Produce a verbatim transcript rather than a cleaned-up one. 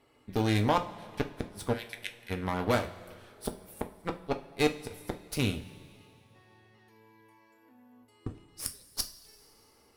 The monster is going to get in my way. So it's fifteen.